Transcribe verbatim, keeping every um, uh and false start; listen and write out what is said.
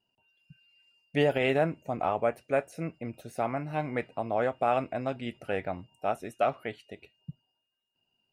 Wir reden von Arbeitsplätzen im Zusammenhang mit erneuerbaren Energieträgern, das ist auch richtig.